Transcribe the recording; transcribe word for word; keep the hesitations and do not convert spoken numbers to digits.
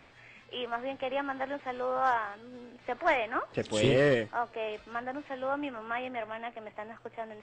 Y más bien quería mandarle un saludo a... ¿Se puede, no? Se puede. Sí. Ok, mandar un saludo a mi mamá y a mi hermana que me están escuchando en